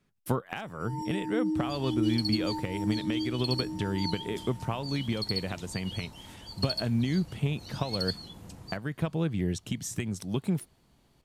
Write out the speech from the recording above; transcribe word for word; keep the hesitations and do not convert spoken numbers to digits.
forever, and it would probably be okay. I mean, it may get a little bit dirty, but it would probably be okay to have the same paint. But a new paint color every couple of years keeps things looking